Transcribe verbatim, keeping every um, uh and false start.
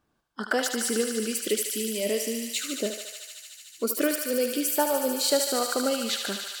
А каждый зеленый лист растения разве не чудо? Устройство ноги самого несчастного комаришка.